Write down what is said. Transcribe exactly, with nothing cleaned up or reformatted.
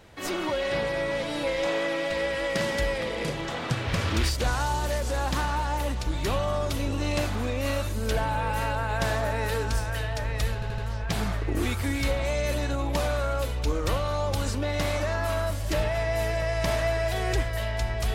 We started to hide, we only live with lies. We created a world where all was made